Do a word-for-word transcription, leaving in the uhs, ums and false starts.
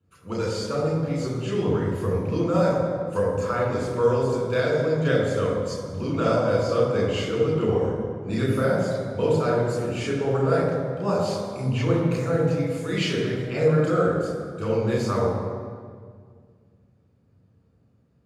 With a stunning piece of jewelry from Blue Nile. From timeless pearls to dazzling gemstones, Blue Nile has something she'll adore. Need it fast? Most items can ship overnight. Plus, enjoy guaranteed free shipping and returns. Don't miss our